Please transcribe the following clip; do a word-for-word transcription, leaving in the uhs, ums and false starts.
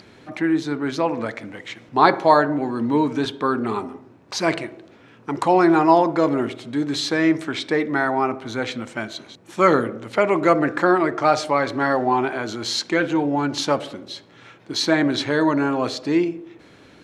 Opportunities as a result of that conviction. My pardon will remove this burden on them. Second, I'm calling on all governors to do the same for state marijuana possession offenses. Third, the federal government currently classifies marijuana as a Schedule one substance, the same as heroin and L S D,